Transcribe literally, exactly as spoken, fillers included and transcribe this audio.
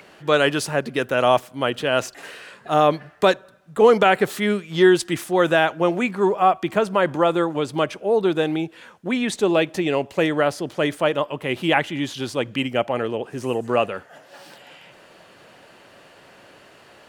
but I just had to get that off my chest. Um, but going back a few years before that, when we grew up, because my brother was much older than me, we used to like to, you know, play wrestle, play fight. Okay, he actually used to just like beating up on her little, his little brother.